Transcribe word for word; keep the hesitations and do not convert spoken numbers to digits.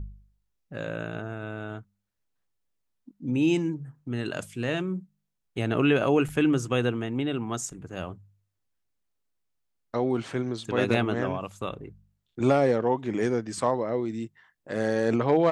آه مين من الافلام، يعني قول لي اول فيلم سبايدر مان مين الممثل بتاعه؟ اول فيلم تبقى سبايدر جامد لو مان. عرفتها دي. لا يا راجل، ايه ده؟ دي صعبة قوي دي. آه اللي هو